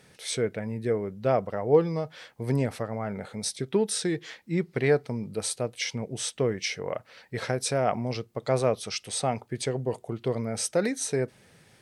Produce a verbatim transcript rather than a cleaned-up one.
Все это они делают добровольно, вне формальных институций и при этом достаточно устойчиво. И хотя может показаться, что Санкт-Петербург культурная столица,